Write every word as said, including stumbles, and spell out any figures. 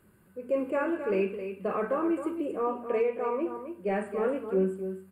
We can calculate the atomicity of triatomic gas molecules